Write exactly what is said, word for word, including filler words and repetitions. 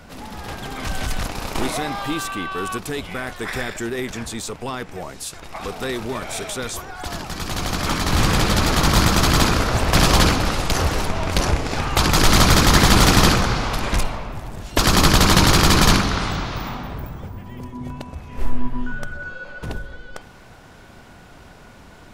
We sent peacekeepers to take back the captured agency supply points, but they weren't successful.